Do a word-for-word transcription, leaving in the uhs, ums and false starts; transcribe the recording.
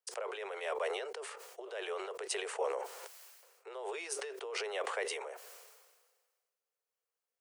с проблемами абонентов удаленно по телефону. Но выезды тоже необходимы.